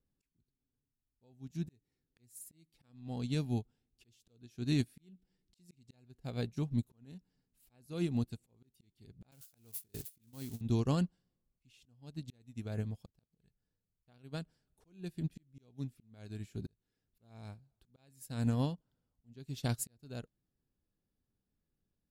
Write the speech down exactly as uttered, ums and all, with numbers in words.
با وجود قصه کم‌مایه و کش داده شده فیلم، چیزی که جلب توجه میکنه فضای متفاوتیه که برخلاف فیلم‌های اون دوران پیشنهاد جدیدی برای مخاطب داره. تقریبا کل فیلم توی بیابون فیلم برداری شده و تو بعضی صحنه‌ها اونجا که شخصیت‌ها در